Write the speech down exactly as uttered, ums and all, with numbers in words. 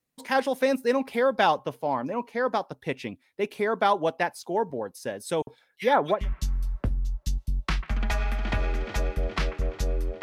casual fans, they don't care about the farm. They don't care about the pitching. They care about what that scoreboard says. So, yeah, what...